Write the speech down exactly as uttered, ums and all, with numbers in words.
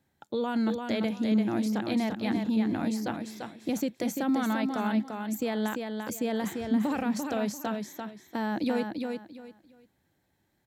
lannoitteiden hinnoissa, energian hinnoissa. Ja sitten samaan aikaan siellä, siellä varastoissa, joita